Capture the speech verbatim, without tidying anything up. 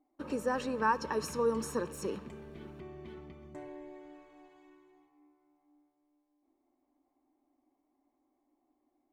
zažívať aj v svojom srdci.